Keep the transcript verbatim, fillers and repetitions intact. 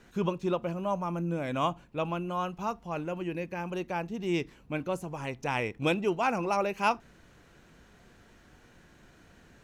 คือบางทีเราไปข้างนอกมามันเหนื่อยเนาะเรามานอนพักผ่อนเรามาอยู่ในการบริการที่ดีมันก็สบายใจเหมือนอยู่บ้านของเราเลยครับ